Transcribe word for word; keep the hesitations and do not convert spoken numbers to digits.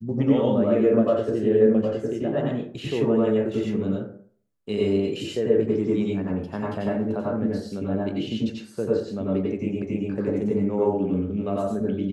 bugün onunla, yarın başkasıyla, yarın başkasıyla hani işe olan yaklaşımını, e, işlere beklediğin, hani kendi kendini tatmin açısından, yani işin çıktısı açısından beklediğin, beklediğin kalitenin ne olduğunu, bunun aslında bilgi